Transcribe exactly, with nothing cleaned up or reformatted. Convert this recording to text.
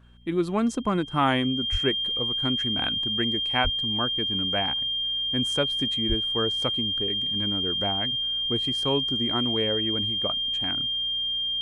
It was once upon a time the trick of a countryman to bring a cat to market in a bag, and substitute it for a sucking pig in another bag, which he sold to the unwary when he got the chance.